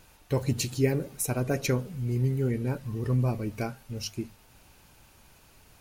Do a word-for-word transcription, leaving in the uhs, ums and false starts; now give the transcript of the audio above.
Toki txikian zaratatxo ñimiñoena burrunba baita, noski.